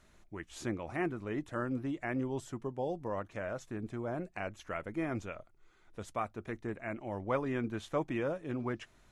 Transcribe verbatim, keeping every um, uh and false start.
which single-handedly turned the annual Super Bowl broadcast into an adstravaganza. The spot depicted an Orwellian dystopia in which